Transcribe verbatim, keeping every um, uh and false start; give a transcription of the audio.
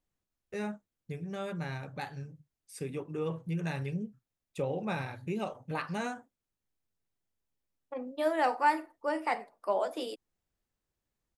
Thế, những nơi mà bạn sử dụng được như là những chỗ mà khí hậu lạnh á. Hình như là qua quê cảnh cổ thì